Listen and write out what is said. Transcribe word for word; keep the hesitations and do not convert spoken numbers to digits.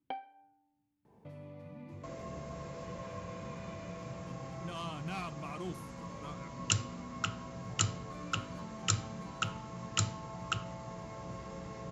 نعم معروف. رائع.